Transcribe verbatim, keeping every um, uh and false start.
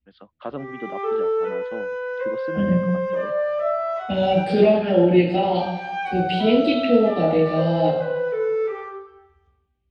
그래서 가성비도 나쁘지 않아서 그거 쓰면 될 것 같은데. 아, 그러면 우리가 그 비행기표 내가